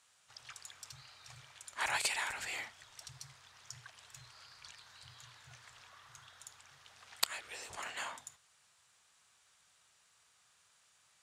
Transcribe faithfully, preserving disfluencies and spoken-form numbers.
How do I get out of here? I really want to know.